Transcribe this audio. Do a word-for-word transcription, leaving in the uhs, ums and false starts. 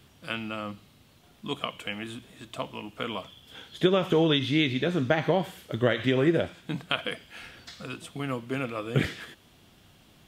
and um, look up to him. He's, he's a top little peddler. Still, after all these years, he doesn't back off a great deal either. No, it's win or bin it, I think.